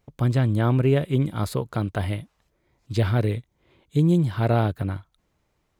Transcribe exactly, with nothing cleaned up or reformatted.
ᱯᱟᱸᱡᱟ ᱧᱟᱢ ᱨᱮᱭᱟᱜ ᱤᱧ ᱟᱥᱚᱜ ᱠᱟᱱ ᱛᱟᱦᱮᱸ ᱡᱟᱦᱟᱸᱨᱮ ᱤᱧᱤᱧ ᱦᱟᱨᱟ ᱟᱠᱟᱱᱟ ᱾